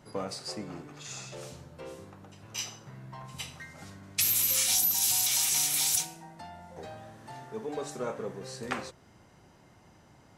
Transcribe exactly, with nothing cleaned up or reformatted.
Passo o seguinte. Eu vou mostrar para vocês